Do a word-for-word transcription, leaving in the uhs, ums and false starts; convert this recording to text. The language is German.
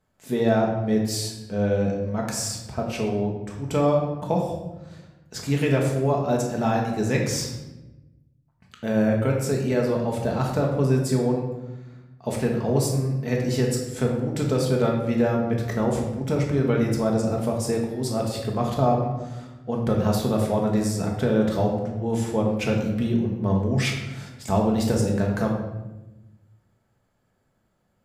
wäre mit äh, Max Pacho Tuta Koch, Skiri davor als alleinige sechs, äh, Götze eher so auf der Achterposition. Auf den Außen hätte ich jetzt vermutet, dass wir dann wieder mit Knauf und Buta spielen, weil die zwei das einfach sehr großartig gemacht haben. Und dann hast du da vorne dieses aktuelle Traumduo von Chaibi und Mamouche. Ich glaube nicht, dass Engankamp